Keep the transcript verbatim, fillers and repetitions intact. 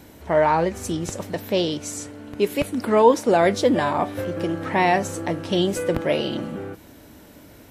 paralysis of the face. If it grows large enough, it can press against the brain.